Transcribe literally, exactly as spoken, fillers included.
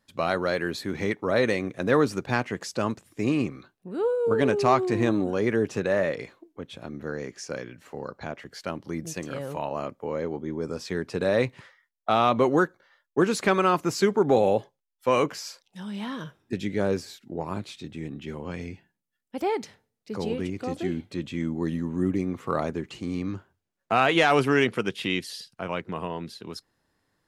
by writers who hate writing, and there was the Patrick Stump theme. Woo! We're going to talk to him later today, which I'm very excited for. Patrick Stump, lead Me singer too. of Fall Out Boy, will be with us here today. Uh, but we're we're just coming off the Super Bowl, folks. Oh yeah. Did you guys watch? Did you enjoy? I did. Did Goldie, you? Goldie? Did you? Did you? Were you rooting for either team? Uh, yeah, I was rooting for the Chiefs. I like Mahomes. It was